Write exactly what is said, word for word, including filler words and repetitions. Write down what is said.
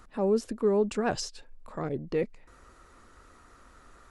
"How was the girl dressed?" cried Dick.